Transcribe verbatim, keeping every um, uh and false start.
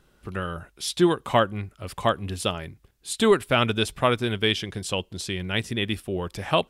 entrepreneur Stuart Carton of Carton Design. Stuart founded this product innovation consultancy in nineteen eighty-four to help